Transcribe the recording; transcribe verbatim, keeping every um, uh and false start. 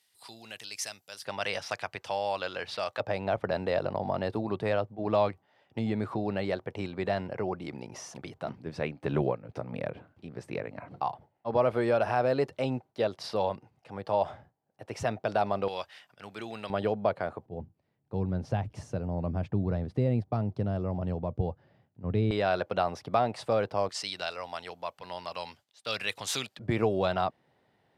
optioner till exempel. Ska man resa kapital eller söka pengar för den delen om man är ett onoterat bolag? Nyemissioner hjälper till vid den rådgivningsbiten. Det vill säga inte lån utan mer investeringar. Ja, och bara för att göra det här väldigt enkelt så kan man ta ett exempel där man då, men oberoende om man jobbar kanske på Goldman Sachs eller någon av de här stora investeringsbankerna, eller om man jobbar på Nordea eller på Danske Banks företagssida, eller om man jobbar på någon av de större konsultbyråerna.